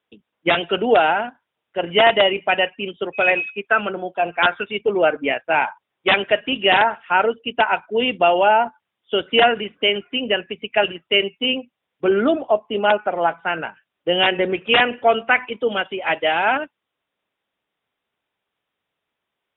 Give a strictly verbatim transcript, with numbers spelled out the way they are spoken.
Yang kedua, kerja daripada tim surveillance kita menemukan kasus itu luar biasa. Yang ketiga, harus kita akui bahwa social distancing dan physical distancing belum optimal terlaksana. Dengan demikian, kontak itu masih ada.